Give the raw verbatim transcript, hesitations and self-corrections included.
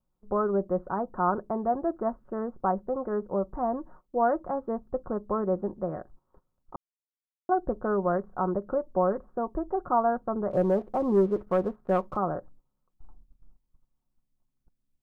Board with this icon, and then the gestures by fingers or pen work as if the clipboard isn't there. Color picker works on the clipboard, so pick a color from the image and use it for the stroke color.